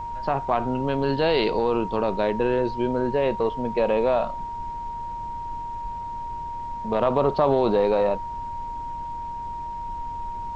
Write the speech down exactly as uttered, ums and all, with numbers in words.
अच्छा पार्टनर में मिल जाए और थोड़ा गाइडेंस भी मिल जाए तो उसमें क्या रहेगा, बराबर सा वो हो जाएगा यार।